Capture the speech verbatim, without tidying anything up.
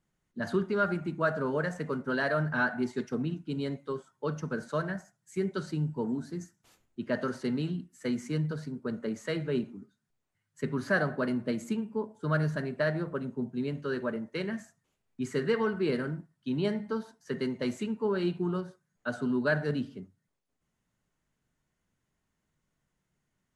Las últimas veinticuatro horas se controlaron a dieciocho mil quinientas ocho personas, ciento cinco buses y catorce mil seiscientos cincuenta y seis vehículos. Se cursaron cuarenta y cinco sumarios sanitarios por incumplimiento de cuarentenas y se devolvieron quinientos setenta y cinco vehículos a su lugar de origen.